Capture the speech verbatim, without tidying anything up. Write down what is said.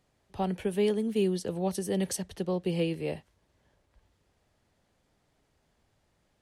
upon prevailing views of what is unacceptable behaviour.